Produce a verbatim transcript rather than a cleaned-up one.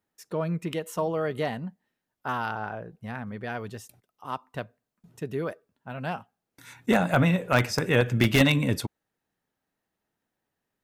going to get solar again, uh, yeah, maybe I would just opt to to do it. I don't know. Yeah, I mean, like I said, at the beginning, it's